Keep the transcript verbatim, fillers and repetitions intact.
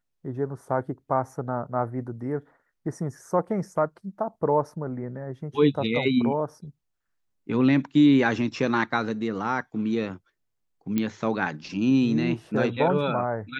A gente não sabe o que que passa na, na vida dele. E assim, só quem sabe quem tá próximo ali, né? A gente não Pois tá é, tão e próximo. eu lembro que a gente ia na casa dele lá, comia, comia salgadinho, né? Ixi, era Nós bom era, demais.